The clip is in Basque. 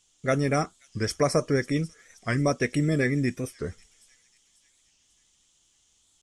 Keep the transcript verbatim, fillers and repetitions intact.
Gainera, desplazatuekin hainbat ekimen egin dituzte.